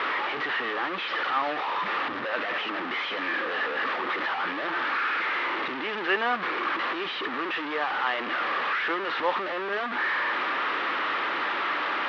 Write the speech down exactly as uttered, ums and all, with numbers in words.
Hätte vielleicht auch Burger King ein bisschen äh, gut getan, ne? In diesem Sinne, ich wünsche dir ein schönes Wochenende.